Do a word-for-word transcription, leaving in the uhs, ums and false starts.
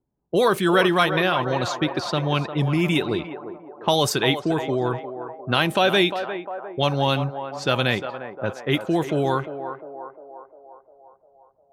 Or if you're ready right now and want to speak to someone immediately, call us at eight four four, nine five eight, one one seven eight. That's eight four four,